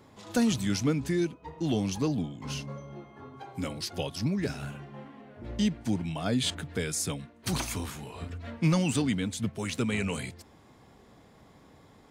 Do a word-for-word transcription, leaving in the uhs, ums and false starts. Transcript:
Tens de os manter longe da luz. Não os podes molhar. E por mais que peçam, por favor, não os alimentes depois da meia-noite.